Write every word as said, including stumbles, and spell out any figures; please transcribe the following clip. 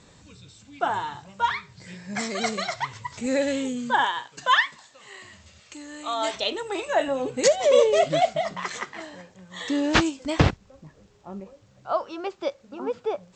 Papa. Cười. Papa. Cười. Ờ, chảy nước miếng rồi luôn. Cười nè. Ôm đi. Oh, you missed it. You missed it.